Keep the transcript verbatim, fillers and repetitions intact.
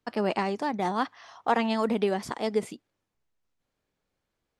pakai W A itu adalah orang yang udah dewasa ya gak sih?